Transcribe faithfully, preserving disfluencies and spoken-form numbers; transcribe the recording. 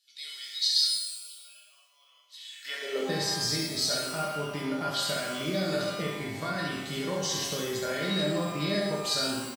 Διαδηλωτές ζήτησαν από την Αυστραλία να επιβάλλει κυρώσεις στο Ισραήλ, ενώ διέκοψαν